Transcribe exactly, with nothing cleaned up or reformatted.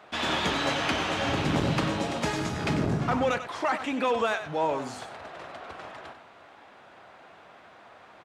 And what a cracking goal that was.